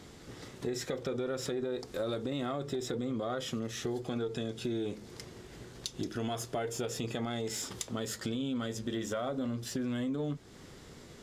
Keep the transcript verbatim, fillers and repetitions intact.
Esse captador, a saída ela é bem alta e esse é bem baixo. No show, quando eu tenho que ir para umas partes assim que é mais, mais clean, mais brisado, eu não preciso nem de um,